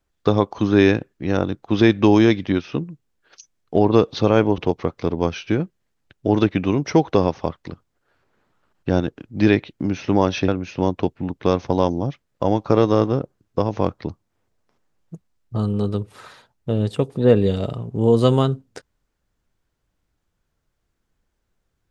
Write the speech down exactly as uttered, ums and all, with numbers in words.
Daha kuzeye yani kuzey doğuya gidiyorsun. Orada Saraybolu toprakları başlıyor. Oradaki durum çok daha farklı. Yani direkt Müslüman şehirler, Müslüman topluluklar falan var. Ama Karadağ'da daha farklı. Anladım. Ee, çok güzel ya. Bu o zaman